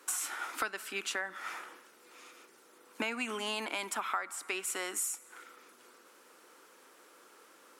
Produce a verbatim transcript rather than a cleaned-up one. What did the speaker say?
for the future. May we lean into hard spaces